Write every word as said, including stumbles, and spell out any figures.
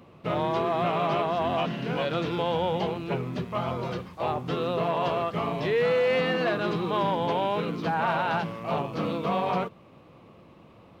Oh, let us mourn of the Lord. Yeah, let us mourn, child of the Lord.